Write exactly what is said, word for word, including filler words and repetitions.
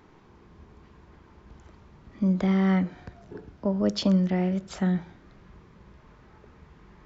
Да, очень нравится.